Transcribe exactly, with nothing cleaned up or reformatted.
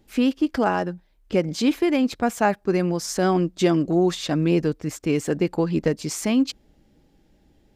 Fique claro que é diferente passar por emoção de angústia, medo ou tristeza decorrida de sentimentos